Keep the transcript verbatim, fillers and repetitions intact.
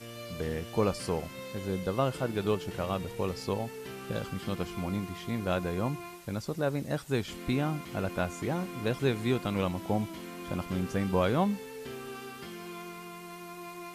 בכל עשור. איזה דבר אחד גדול שקרה בכל עשור, בערך משנות ה-שמונים תשעים ועד היום, לנסות להבין איך זה השפיע על התעשייה ואיך זה הביא אותנו למקום שאנחנו נמצאים בו היום.